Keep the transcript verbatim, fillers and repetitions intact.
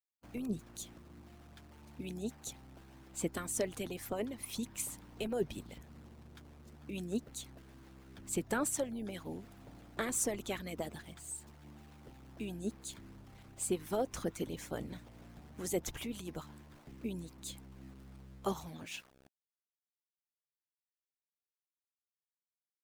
unique. Unique, c'est un seul téléphone fixe et mobile. Unique, c'est un seul numéro, un seul carnet d'adresses. Unique, c'est votre téléphone. Vous êtes plus libre. Unique. Orange.